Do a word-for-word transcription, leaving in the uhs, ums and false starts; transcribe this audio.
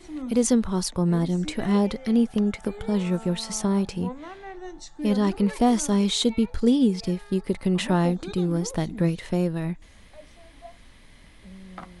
It is impossible, madam, to add anything to the pleasure of your society. Yet I confess I should be pleased if you could contrive to do us that great favor.